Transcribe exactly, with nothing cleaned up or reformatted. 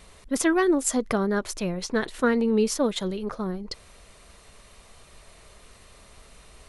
Mister Reynolds had gone upstairs, not finding me socially inclined.